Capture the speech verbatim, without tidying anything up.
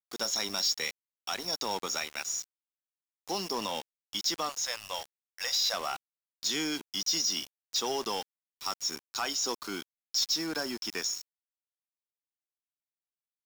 くださいましてありがとうございます。今度のいちばん線の列車はじゅういちじちょうど発快速土浦行きです。